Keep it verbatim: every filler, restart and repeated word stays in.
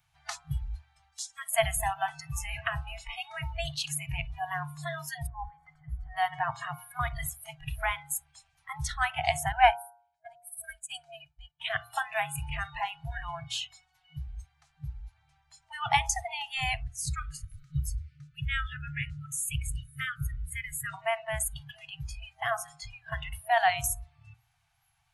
At Z S L London Zoo, our new Penguin Beach exhibit will allow thousands more visitors to learn about our flightless flippered friends and Tiger S O S, an exciting new big cat fundraising campaign will launch. We will enter the new year with strong support. We now have a record sixty thousand Z S L members, including two thousand two hundred fellows.